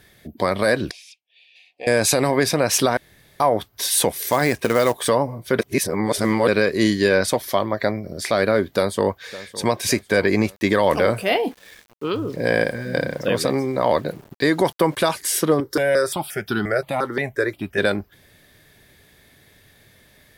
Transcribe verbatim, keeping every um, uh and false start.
på en räls. Eh, sen har vi sån här slide out-soffa heter det väl också. För det är det i soffan. Man kan slida ut den så, så man inte sitter i nittio grader. Okej. Mm. Eh, och sen, ja, det, det är gott om plats runt eh, soffutrymmet. Det hade vi inte riktigt i den